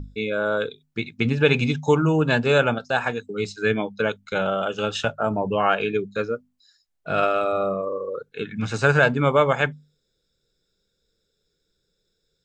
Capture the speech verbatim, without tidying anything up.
هي ب- بالنسبه للجديد كله نادرا لما تلاقي حاجه كويسه زي ما قلت لك، آه، اشغال شقه، موضوع عائلي وكذا. آه، المسلسلات القديمه بقى بحب.